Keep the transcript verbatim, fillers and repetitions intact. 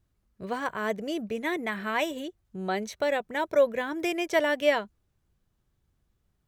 वह आदमी बिना नहाए ही मंच पर अपना प्रोग्राम देने चला गया।